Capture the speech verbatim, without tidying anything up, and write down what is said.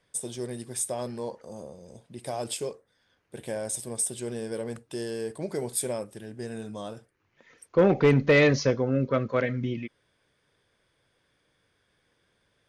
stagione di quest'anno eh, di calcio, perché è stata una stagione veramente comunque emozionante nel bene e nel male. Comunque intense, comunque ancora in bilico.